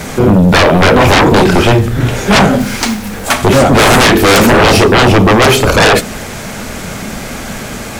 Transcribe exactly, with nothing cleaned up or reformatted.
Dat is ook niet gezien. Dus daar zitten we onze, onze bewustigheid.